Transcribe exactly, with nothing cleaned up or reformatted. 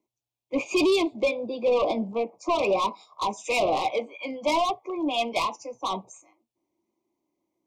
The city of Bendigo in Victoria, Australia is indirectly named after Thompson.